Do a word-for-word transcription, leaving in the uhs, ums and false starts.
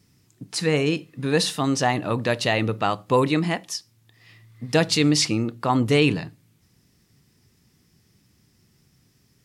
Twee, bewust van zijn ook dat jij een bepaald podium hebt, dat je misschien kan delen.